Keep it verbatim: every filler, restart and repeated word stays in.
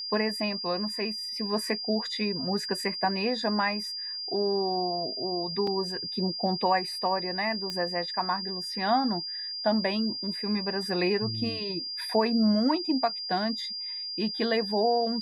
por exemplo, eu não sei se você curte música sertaneja, mas o, o do, que contou a história, né, do Zezé de Camargo e Luciano, também um filme brasileiro hum. que foi muito impactante e que levou um